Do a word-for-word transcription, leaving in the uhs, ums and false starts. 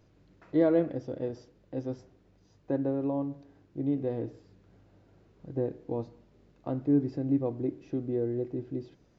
A R M as a as as a standalone unit that has that was until recently public should be a relatively